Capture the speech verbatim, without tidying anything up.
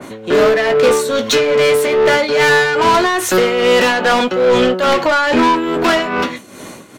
E ora che succede se tagliamo la sfera da un punto qualunque?